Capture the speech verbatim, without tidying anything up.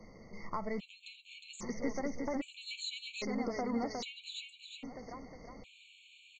avrei aspettare di fare una